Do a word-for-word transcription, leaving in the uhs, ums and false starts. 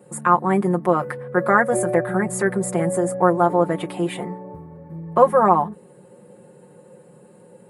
outlined in the book, regardless of their current circumstances or level of education. Overall,